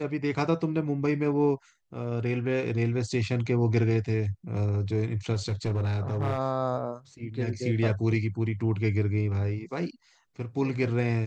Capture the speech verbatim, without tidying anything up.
अभी देखा था तुमने मुंबई में वो अ, रेलवे रेलवे स्टेशन के वो गिर गए थे, अ, जो इंफ्रास्ट्रक्चर बनाया था वो, हाँ, सीढ़ियाँ गिर गए सीढ़ियाँ काफी। पूरी की पूरी टूट के गिर गई भाई भाई। फिर पुल गिर रहे हैं।